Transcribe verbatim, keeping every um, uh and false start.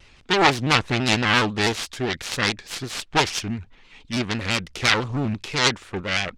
There was nothing in all this to excite suspicion, even had Calhoun cared for that.